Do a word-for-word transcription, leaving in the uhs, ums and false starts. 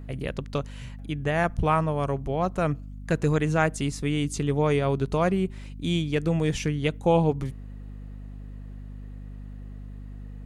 Тобто іде планова робота категоризації своєї цільової аудиторії, і я думаю, що якого б